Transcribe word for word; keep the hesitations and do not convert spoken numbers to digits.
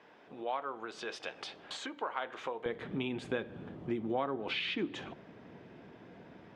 water resistant. Super hydrophobic means that the water will shoot.